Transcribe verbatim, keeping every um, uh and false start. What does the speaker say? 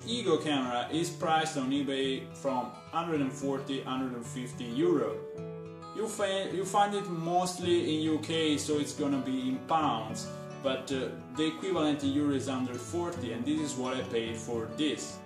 Ego camera is priced on eBay from one hundred forty to one hundred fifty euro. You find, you find it mostly in U K, so it's gonna be in pounds, but uh, the equivalent in euro is one hundred forty, and this is what I paid for this.